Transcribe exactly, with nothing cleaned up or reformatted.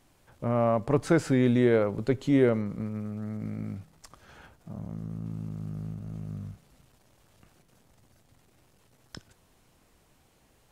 процессы или вот такие